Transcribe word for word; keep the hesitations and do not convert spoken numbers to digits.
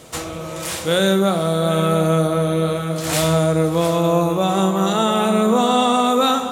ببر اربابم اربابم